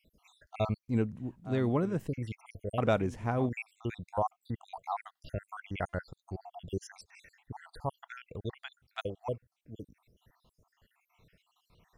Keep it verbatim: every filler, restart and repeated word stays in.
Um, you know, there one of the things we talk a lot about is how we really brought people out of poverty out of school. This is, we're talking a little bit about what